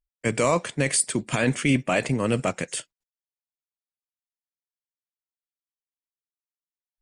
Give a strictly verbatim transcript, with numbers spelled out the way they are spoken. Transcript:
A dog next to pine tree biting on a bucket.